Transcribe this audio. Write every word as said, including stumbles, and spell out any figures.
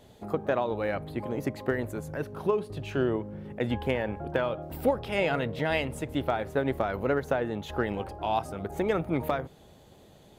Click that all the way up so you can at least experience this as close to true as you can without four K on a giant sixty-five, seventy-five, whatever size inch screen looks awesome, but seeing it on something five